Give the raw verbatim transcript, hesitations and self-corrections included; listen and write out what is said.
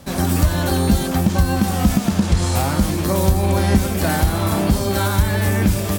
I'm going down the line.